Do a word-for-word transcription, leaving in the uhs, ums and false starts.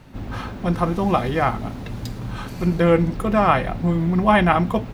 มันทำได้ต้องหลายอย่างอ่ะมันเดินก็ได้อ่ะมึงมันว่ายน้ำก็